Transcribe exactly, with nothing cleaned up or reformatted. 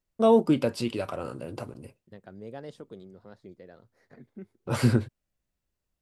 が多くいた地域だからなんだよね、多分ね。なんかメガネ職人の話みたいだな。